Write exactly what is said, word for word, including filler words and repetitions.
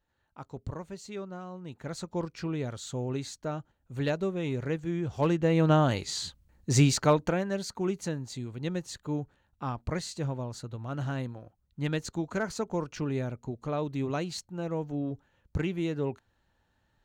Ako profesionálny krasokorčuliar sólista v ľadovej revue Holiday on Ice. Získal trénerskú licenciu v Nemecku a presťahoval sa do Mannheimu. Nemeckú krasokorčuliarku Klaudiu Leistnerovú priviedol